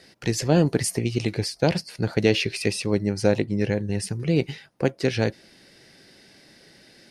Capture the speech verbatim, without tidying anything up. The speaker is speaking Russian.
Призываем представителей государств, находящихся сегодня в зале Генеральной Ассамблеи, поддержать